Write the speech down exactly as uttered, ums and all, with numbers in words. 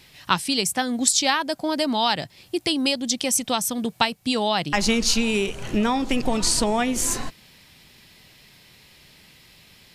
A filha está angustiada com a demora e tem medo de que a situação do pai piore. A gente não tem condições